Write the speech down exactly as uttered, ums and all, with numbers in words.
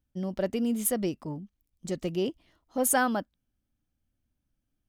ಪ್ರತಿನಿಧಿಸಬೇಕು. ಜೊತೆಗೆ ಹೊಸ ಮತ್ತು